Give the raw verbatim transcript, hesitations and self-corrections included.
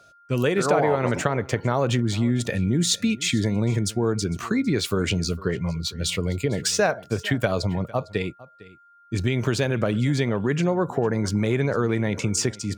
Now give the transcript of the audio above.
The latest audio animatronic technology was used and new speech using Lincoln's words in previous versions of Great Moments of Mister Lincoln, except the two thousand one update is being presented by using original recordings made in the early nineteen sixties